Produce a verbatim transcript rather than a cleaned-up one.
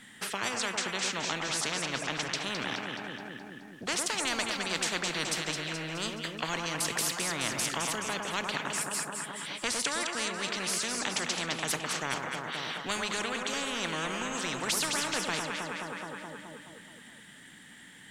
defies our traditional understanding of entertainment. This dynamic can be attributed to the unique audience experience offered by podcasts. Historically, we consume entertainment as a crowd. When we go to a game or a movie, we're surrounded by